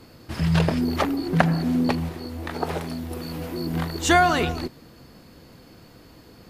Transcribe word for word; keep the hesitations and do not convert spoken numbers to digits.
Shirley!